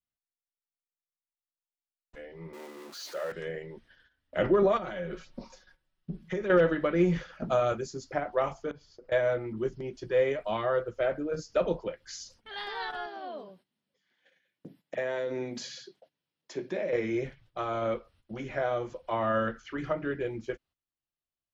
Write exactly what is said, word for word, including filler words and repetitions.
Starting, and we're live. Hey there, everybody. Uh, this is Pat Rothfuss, and with me today are the fabulous Doubleclicks. Hello. And today uh, we have our three hundred fiftieth